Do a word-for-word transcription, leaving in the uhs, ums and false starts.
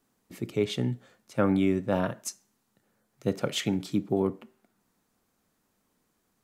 notification telling you that the touchscreen keyboard